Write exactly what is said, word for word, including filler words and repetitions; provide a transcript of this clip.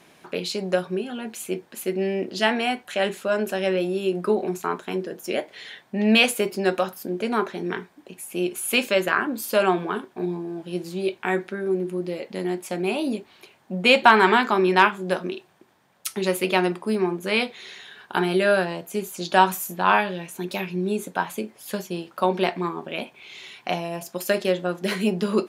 empêcher de dormir, là, puis c'est jamais très le fun de se réveiller, go, on s'entraîne tout de suite, mais c'est une opportunité d'entraînement. C'est faisable, selon moi. On réduit un peu au niveau de, de notre sommeil, dépendamment combien d'heures vous dormez. Je sais qu'il y en a beaucoup, ils vont dire « Ah, mais là, tu sais, si je dors six heures, cinq heures trente, c'est pas assez. » Ça, c'est complètement vrai. Euh, c'est pour ça que je vais vous donner d'autres